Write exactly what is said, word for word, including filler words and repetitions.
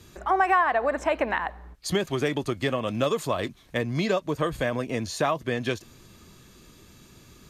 Oh my God, I would have taken that. Smith was able to get on another flight and meet up with her family in South Bend just